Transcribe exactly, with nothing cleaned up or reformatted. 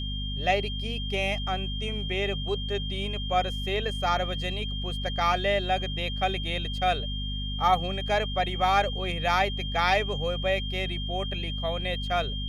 लड़िकीकेँ अन्तिम बेर बुध दिन परसेल सार्वजनिक पुस्तकालय लग देखल गेल छल आ हुनकर परिवार ओहि राति गाएब होबयके रिपोट लिखओने छल।